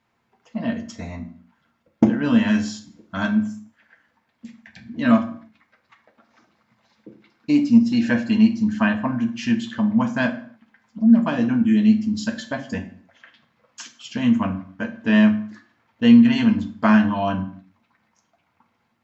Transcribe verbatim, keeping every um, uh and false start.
ten out of ten. It really is. And, you know, eighteen three fifty and eighteen five hundred tubes come with it. I wonder why they don't do an eighteen six fifty. Strange one, but uh, the engraving's bang on.